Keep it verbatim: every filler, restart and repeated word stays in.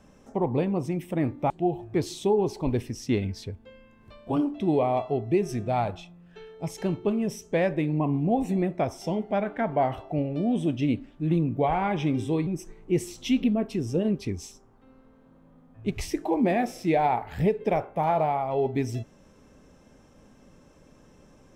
problemas enfrentados por pessoas com deficiência. Quanto à obesidade, as campanhas pedem uma movimentação para acabar com o uso de linguagens ou estigmatizantes e que se comece a retratar a obesidade